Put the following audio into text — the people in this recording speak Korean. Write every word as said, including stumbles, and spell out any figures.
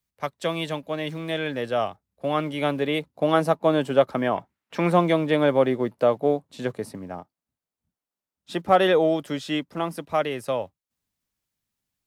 박정희 정권에 흉내를 내자 공안기관들이 공안사건을 조작하며 충성 경쟁을 벌이고 있다고 지적했습니다. 십팔 일 오후 두 시 프랑스 파리에서